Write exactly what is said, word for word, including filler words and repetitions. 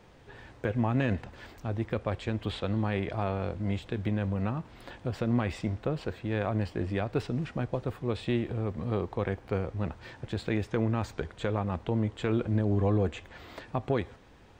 permanentă, adică pacientul să nu mai a, miște bine mâna, să nu mai simtă, să fie anesteziată, să nu-și mai poată folosi uh, uh, corect uh, mâna. Acesta este un aspect, cel anatomic, cel neurologic. Apoi,